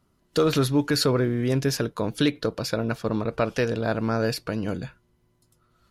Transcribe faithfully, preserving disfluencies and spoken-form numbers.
Todos los buques sobrevivientes al conflicto pasaron a formar parte de la Armada Española.